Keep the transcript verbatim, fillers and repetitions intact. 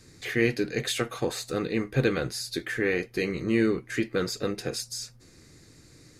created extra cost and impediments to creating new treatments and tests.